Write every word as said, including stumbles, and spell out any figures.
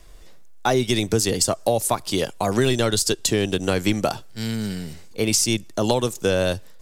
are you getting busier? He's like, oh, fuck yeah. I really noticed it turned in November. Mm. And he said a lot of the